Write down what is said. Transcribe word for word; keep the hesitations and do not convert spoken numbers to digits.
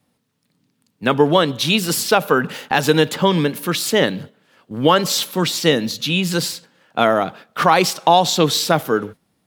Number one, Jesus suffered as an atonement for sin. Once for sins. Jesus, or uh, Christ also suffered